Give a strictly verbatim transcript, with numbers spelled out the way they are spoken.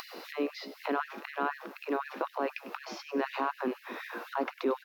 things, and I, and I, you know, I felt like by seeing that happen, I could deal with